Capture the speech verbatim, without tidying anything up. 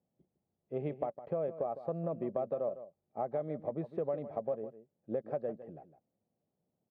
ଏହି ପାଠ୍ୟ ଏକ ଆସନ୍ନ ବିବାଦର ଆଗାମୀ ଭବିଷ୍ୟବାଣୀ ଭାବରେ ଲେଖାଯାଇଥିଲା।